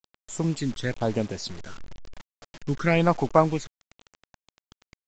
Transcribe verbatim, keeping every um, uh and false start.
숨진 채 발견됐습니다. 우크라이나 국방부